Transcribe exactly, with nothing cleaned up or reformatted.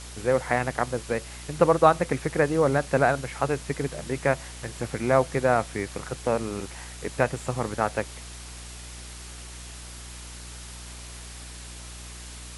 ازاي والحياه هناك عامله ازاي. انت برضو عندك الفكره دي ولا انت لا مش حاطط فكره امريكا نسافر لها وكده في في الخطه ال- بتاعه السفر بتاعتك؟